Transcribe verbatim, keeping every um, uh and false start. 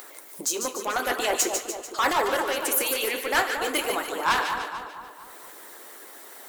ஜிம்முக்கு பணம் கட்டியாச்சு, ஆனா உடற்பயிற்சி செய்ய எழுப்புனா எந்திரிக்க மாட்டியா?